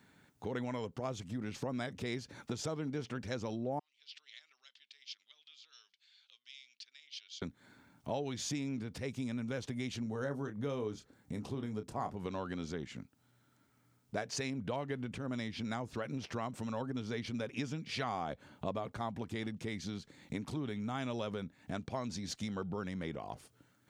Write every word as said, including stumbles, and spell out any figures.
Quoting one of the prosecutors from that case, the Southern District has a long history and a reputation, well-deserved, of being tenacious and always seeing to taking an investigation wherever it goes, including the top of an organization. That same dogged determination now threatens Trump from an organization that isn't shy about complicated cases, including nine eleven and Ponzi schemer Bernie Madoff.